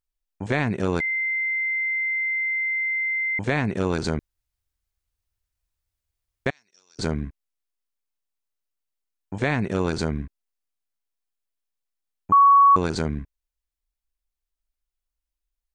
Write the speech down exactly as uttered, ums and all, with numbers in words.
Vanilla. Vanillism. Vanillism. Vanillism. Vanillism.